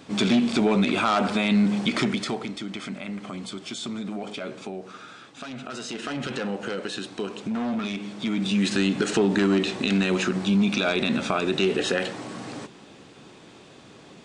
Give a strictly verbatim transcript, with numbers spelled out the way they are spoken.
delete the one that you had, then you could be talking to a different endpoint. So it's just something to watch out for. Fine, as I say, fine for demo purposes, but normally you would use the, the full GUID in there, which would uniquely identify the data set.